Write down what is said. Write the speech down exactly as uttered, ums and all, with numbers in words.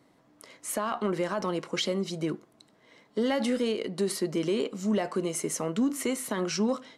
Ça, on le verra dans les prochaines vidéos. La durée de ce délai, vous la connaissez sans doute, c'est cinq jours